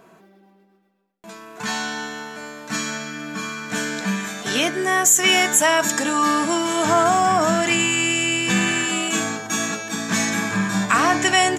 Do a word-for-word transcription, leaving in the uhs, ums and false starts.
Jedna svieca v kruhu horí, advent